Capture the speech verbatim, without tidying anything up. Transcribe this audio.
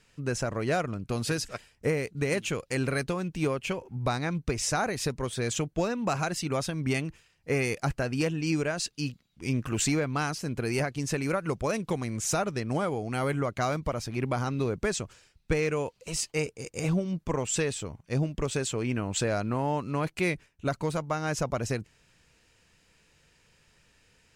desarrollarlo. Entonces, eh, de hecho, el Reto veintiocho van a empezar ese proceso. Pueden bajar, si lo hacen bien, eh, hasta diez libras y inclusive más, entre diez a quince libras. Lo pueden comenzar de nuevo una vez lo acaben para seguir bajando de peso. Pero es, es, es un proceso, es un proceso, y no, o sea, no, no es que las cosas van a desaparecer.